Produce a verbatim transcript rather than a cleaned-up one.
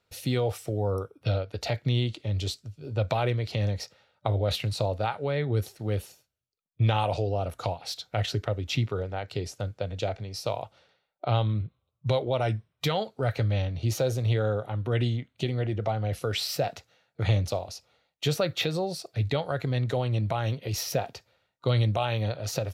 feel for the the technique and just the body mechanics of a Western saw that way with with not a whole lot of cost. Actually, probably cheaper in that case than than a Japanese saw. Um, but what I don't recommend, he says in here, I'm ready, getting ready to buy my first set of handsaws. Just like chisels, I don't recommend going and buying a set, going and buying a, a set of